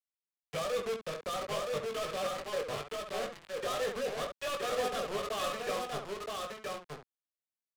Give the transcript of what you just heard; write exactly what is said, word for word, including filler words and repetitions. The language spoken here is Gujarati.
જ્યારે હું સરકાર બાબતોના કારણ પર ભાગતા થાય ત્યારે હું હત્યા કરવાના ધોરણમાં આવી જાઉં છું ધોરણમાં આવી જાઉં છું